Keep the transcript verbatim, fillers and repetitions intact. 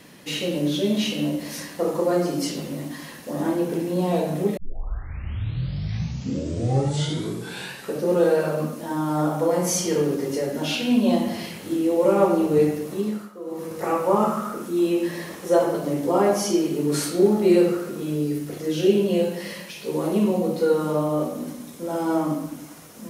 Мужчины с женщинами, руководителями, они применяют буллинг, которая а, балансирует эти отношения и уравнивает их в правах и в заработной плате, и в условиях, и в продвижениях, что они могут а, на